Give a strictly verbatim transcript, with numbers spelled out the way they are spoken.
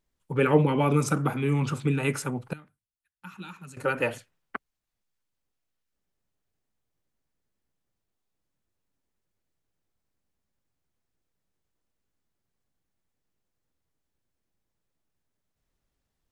وبيلعبوا مع بعض مثلا اربع مليون ونشوف مين اللي هيكسب وبتاع. احلى احلى ذكريات يا اخي.